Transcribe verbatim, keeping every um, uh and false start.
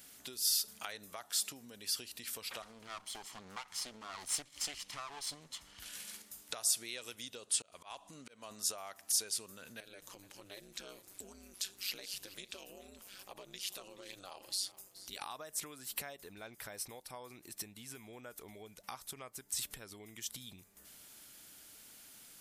es ein Wachstum, wenn ich es richtig verstanden habe, so von maximal siebzigtausend. Das wäre wieder zu erwarten, wenn man sagt, saisonelle Komponente und schlechte Witterung, aber nicht darüber hinaus. Die Arbeitslosigkeit im Landkreis Nordhausen ist in diesem Monat um rund achthundertsiebzig Personen gestiegen.